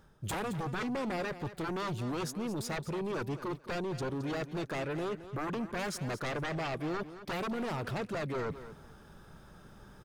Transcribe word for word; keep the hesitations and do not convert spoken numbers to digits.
જ્યારે દુબઈમાં મારા પુત્રને યુએસની મુસાફરીની અધિકૃતતાની જરૂરિયાતને કારણે બોર્ડિંગ પાસ નકારવામાં આવ્યો ત્યારે મને આઘાત લાગ્યો.